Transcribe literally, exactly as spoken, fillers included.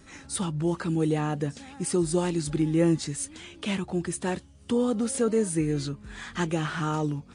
Sua boca molhada e seus olhos brilhantes, quero conquistar todo o seu desejo, agarrá-lo,